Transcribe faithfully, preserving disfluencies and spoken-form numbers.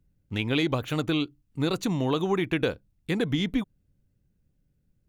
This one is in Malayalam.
നിങ്ങൾ ഈ ഭക്ഷണത്തിൽ നിറച്ചും മുളകുപൊടി ഇട്ടിട്ട് എന്റെ ബി.പി